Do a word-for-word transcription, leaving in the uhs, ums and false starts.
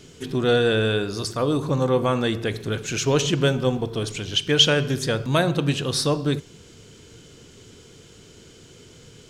które zostały uhonorowane i te, które w przyszłości będą, bo to jest przecież pierwsza edycja. Mają to być osoby,